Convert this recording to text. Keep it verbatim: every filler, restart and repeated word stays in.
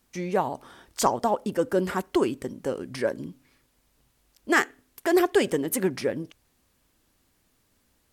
需要找到一个跟他对等的人。那跟他对等的这个人，